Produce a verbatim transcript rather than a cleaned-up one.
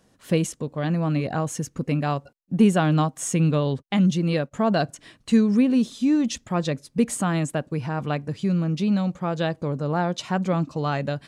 Facebook or anyone else is putting out, these are not single engineer products, to really huge projects, big science that we have, like the Human Genome Project or the Large Hadron Collider,